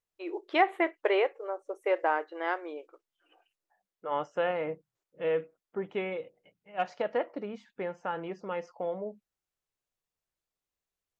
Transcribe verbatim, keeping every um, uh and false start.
E o que é ser preto na sociedade, né, amigo? Nossa, é, é porque acho que é até triste pensar nisso, mas como